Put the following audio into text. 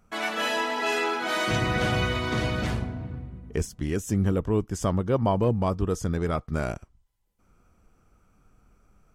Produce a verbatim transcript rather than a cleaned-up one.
S B S Sinhala ප්‍රවෘත්ති සමග මම මధుර සෙනවිරත්න.